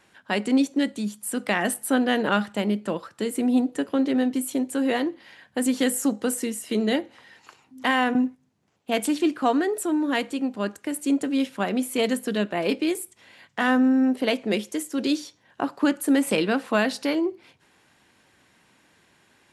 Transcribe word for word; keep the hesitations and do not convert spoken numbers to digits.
Heute nicht nur dich zu Gast, sondern auch deine Tochter ist im Hintergrund immer ein bisschen zu hören, was ich ja super süß finde. Ähm, herzlich willkommen zum heutigen Podcast-Interview. Ich freue mich sehr, dass du dabei bist. Ähm, vielleicht möchtest du dich auch kurz einmal selber vorstellen.